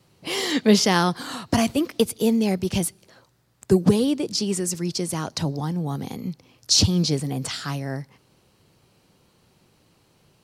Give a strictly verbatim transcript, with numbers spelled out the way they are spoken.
Michelle. But I think it's in there because the way that Jesus reaches out to one woman changes an entire